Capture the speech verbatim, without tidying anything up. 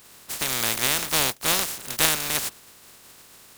Timmergren Bokov, Dennis